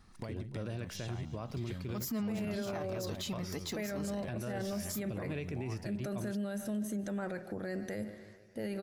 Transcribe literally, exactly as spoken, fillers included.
White wilde eigenlijk zeggen, watermoleculen. Het is een pero no, o sea, no siempre. Entonces no es un síntoma recurrente. Te digo,